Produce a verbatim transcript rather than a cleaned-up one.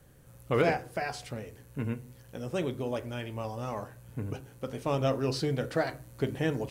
Oh, really? Fa fast train. Mm-hmm. And the thing would go like ninety mile an hour. Mm-hmm. but, but they found out real soon their track couldn't handle it.